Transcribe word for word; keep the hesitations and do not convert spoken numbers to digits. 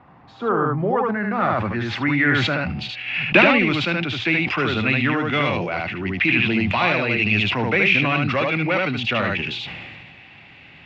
served more than enough of his three-year sentence. Downey was sent to state prison a year ago after repeatedly violating his probation on drug and weapons charges.